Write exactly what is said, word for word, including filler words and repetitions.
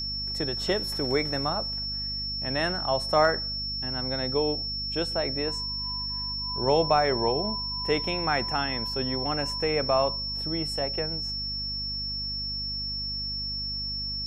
to the chips to wake them up, and then I'll start and I'm gonna go just like this, row by row, taking my time. So you want to stay about three seconds.